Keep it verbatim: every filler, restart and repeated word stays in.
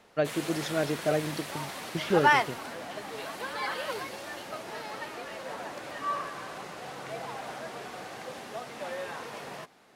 আমরা কি পজিশনে আছি তারা কিন্তু খুব খুশি হয়েছে।